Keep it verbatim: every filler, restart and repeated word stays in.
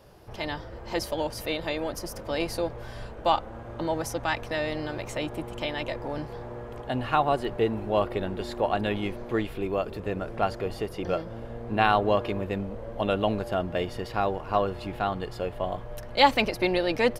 kind of his philosophy and how he wants us to play. So, but I'm obviously back now and I'm excited to kind of get going. And how has it been working under Scott? I know you've briefly worked with him at Glasgow City, but mm-hmm. now working with him on a longer term basis, how, how have you found it so far? Yeah, I think it's been really good.